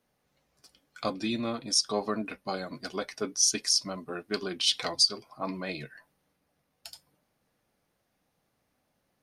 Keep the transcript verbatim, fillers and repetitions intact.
Adena is governed by an elected six-member village council and mayor.